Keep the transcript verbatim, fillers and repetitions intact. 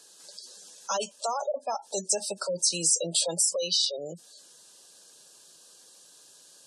I thought about the difficulties in translation